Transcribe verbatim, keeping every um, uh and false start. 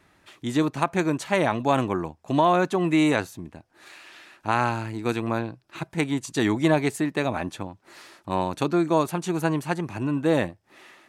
이제부터 핫팩은 차에 양보하는 걸로. 고마워요 쫑디 하셨습니다. 아 이거 정말 핫팩이 진짜 요긴하게 쓸 때가 많죠. 어 저도 이거 삼칠구사님 사진 봤는데